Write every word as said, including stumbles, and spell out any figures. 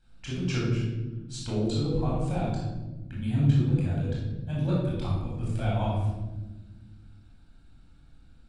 to the church, stole to the pot of fat, began to lick at it, and licked the top of the fat off.